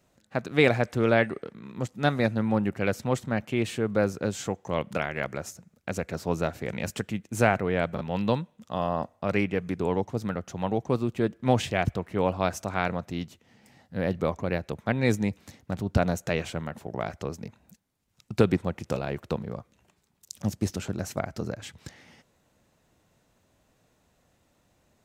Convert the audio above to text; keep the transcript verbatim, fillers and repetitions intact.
Hát vélhetőleg, most nem véletlenül mondjuk el ezt most, mert később ez, ez sokkal drágább lesz ezekhez hozzáférni. Ezt csak így zárójelben mondom a, a régebbi dolgokhoz, meg a csomagokhoz, úgyhogy most jártok jól, ha ezt a hármat így egybe akarjátok megnézni, mert utána ez teljesen meg fog változni. A többit majd kitaláljuk Tomival. Az biztos, hogy lesz változás.